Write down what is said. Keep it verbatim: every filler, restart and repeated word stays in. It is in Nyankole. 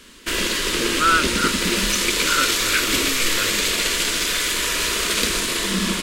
Omwana yamusika aha rubaju rw'omuhanda.